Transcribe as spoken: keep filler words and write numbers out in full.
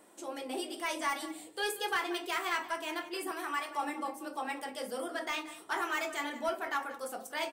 show में नहीं दिखाई जा रही, तो इसके बारे में क्या है आपका कहना, प्लीज हमें हमारे कमेंट बॉक्स में कमेंट करके जरूर बताएं और हमारे चैनल बोल फटाफट को सब्सक्राइब